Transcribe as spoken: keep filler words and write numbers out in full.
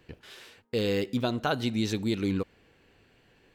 Eh, I vantaggi di eseguirlo in